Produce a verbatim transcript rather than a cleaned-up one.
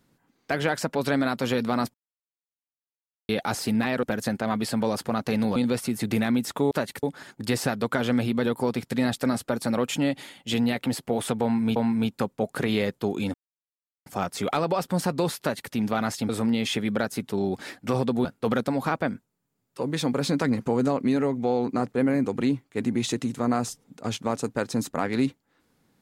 Takže ak sa pozrieme na to, že je dvanásť je asi najro percentám, aby som bol aspoň na tej nule. Investíciu dynamickú, kde sa dokážeme hýbať okolo tých trinásť až štrnásť percent ročne, že nejakým spôsobom mi, mi to pokrie tú infláciu. Alebo aspoň sa dostať k tým dvanástim rozumnejšie, vybrať si tú dlhodobú. Dobre tomu chápem? To by som presne tak nepovedal. Minulý rok bol nadpriemerne dobrý, kedy by ste tých dvanásť až dvadsať percent spravili.